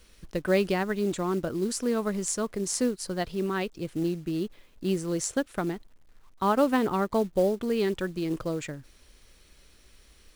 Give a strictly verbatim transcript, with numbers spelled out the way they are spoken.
the grey gabardine drawn but loosely over his silken suit so that he might, if need be, easily slip from it, Otto van Arkel boldly entered the enclosure.